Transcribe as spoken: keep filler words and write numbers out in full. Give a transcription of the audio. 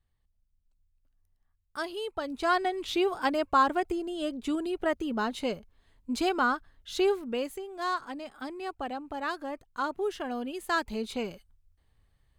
અહીં પંચાનન શિવ અને પાર્વતીની એક જૂની પ્રતિમા છે, જેમાં શિવ બેસિંગા અને અન્ય પરંપરાગત આભૂષણોની સાથે છે.